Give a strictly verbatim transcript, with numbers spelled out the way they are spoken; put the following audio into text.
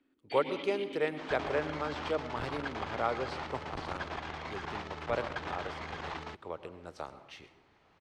گۄڈٕنِکٮ۪ن ترٛٮ۪ن چکرن منٛز چھےٚ مہرٮ۪ن مہرازس برٛونٛہہ آسان، ییٚلہِ تِم متبرق نارس أنٛدۍ أنٛدۍ اِکوٹہٕ نژان چھِ۔